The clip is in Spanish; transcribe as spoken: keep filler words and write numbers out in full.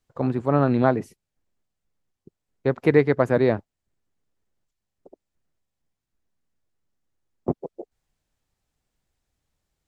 como si fueran animales. ¿Qué cree que pasaría?